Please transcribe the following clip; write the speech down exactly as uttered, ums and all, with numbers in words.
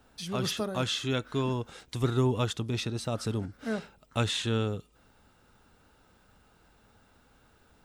Až, až jako tvrdou, až tobě šedesát sedm. Jo. Až...